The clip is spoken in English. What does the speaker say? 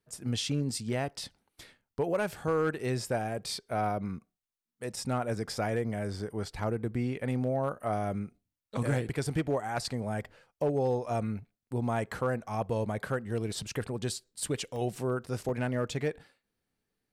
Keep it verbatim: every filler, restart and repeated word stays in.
machines yet. But what I've heard is that um, it's not as exciting as it was touted to be anymore. Um, oh, great. Because some people were asking like, oh, well, um, will my current A B O, my current yearly subscription will just switch over to the forty-nine euro ticket?